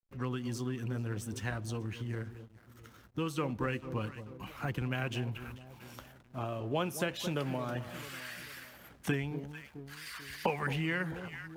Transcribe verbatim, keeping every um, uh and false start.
really easily, and then there's the tabs over here. Those don't break, but I can imagine uh, one section of my thing over here